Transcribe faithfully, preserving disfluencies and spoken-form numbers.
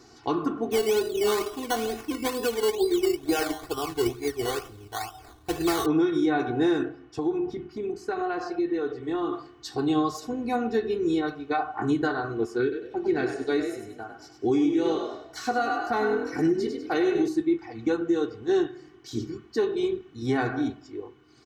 언뜻 보게 되어지며 상당히 긍정적으로 보이는 이야기처럼 보이게 되어집니다. 하지만 오늘 이야기는 조금 깊이 묵상을 하시게 되어지면 전혀 성경적인 이야기가 아니다라는 것을 확인할 수가 있습니다. 오히려 타락한 단지파의 모습이 발견되어지는 비극적인 이야기이지요.